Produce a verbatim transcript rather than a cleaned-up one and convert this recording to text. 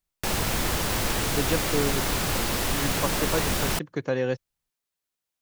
C'est-à-dire que tu partais pas du principe que tu allais rester